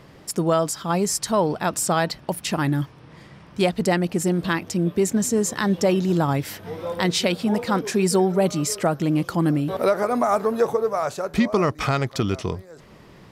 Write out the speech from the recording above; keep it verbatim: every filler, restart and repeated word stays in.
It's the world's highest toll outside of China. The epidemic is impacting businesses and daily life and shaking the country's already struggling economy. People are panicked a little.